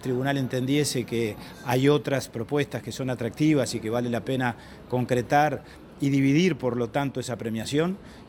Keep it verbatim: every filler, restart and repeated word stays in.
El tribunal entendiese que hay otras propuestas que son atractivas y que vale la pena concretar y dividir, por lo tanto, esa premiación.